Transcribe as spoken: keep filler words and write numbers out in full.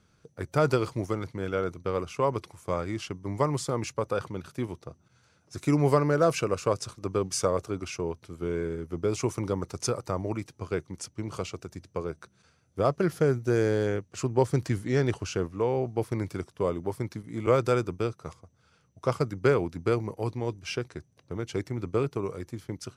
הייתה דרך מובנת מאליה לדבר על השואה בתקופה ההיא, שבמובן מסוים המשפט האייכמן הכתיב אותה. זה כאילו מובן מאליו שעל השואה צריך לדבר בסערת רגשות, ו... ובאיזשהו אופן גם אתה, אתה אמור להתפרק, מצפים לך שאתה תתפרק. ואפלפלד פשוט באופן טבעי, אני חושב, לא באופן אינטלקטואלי, באופן טבעי לא ידע לדבר ככה. הוא ככה דיבר, הוא דיבר מאוד מאוד בשקט. באמת, שהייתי מדבר איתו, הייתי לפעמים צריך